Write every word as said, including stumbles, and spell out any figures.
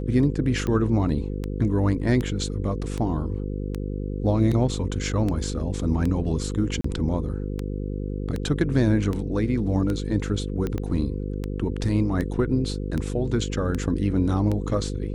beginning to be short of money and growing anxious about the farm, longing also to show myself and my noble escutcheon to Mother. I took advantage of Lady Lorna's interest with the Queen to obtain my acquittance and full discharge from even nominal custody,